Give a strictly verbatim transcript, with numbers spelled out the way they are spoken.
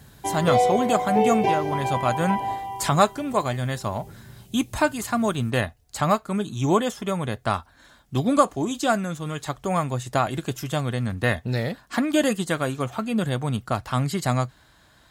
사 년 서울대 환경대학원에서 받은 장학금과 관련해서 입학이 삼월인데 장학금을 이월에 수령을 했다. 누군가 보이지 않는 손을 작동한 것이다. 이렇게 주장을 했는데 네. 한겨레 기자가 이걸 확인을 해보니까 당시 장학